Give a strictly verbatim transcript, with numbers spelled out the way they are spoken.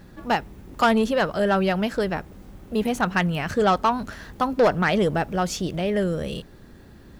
แบบกรณีที่แบบเออเรายังไม่เคยแบบมีเพศสัมพันธ์เนี้ยคือเราต้องต้องตรวจไหมหรือแบบเราฉีดได้เลย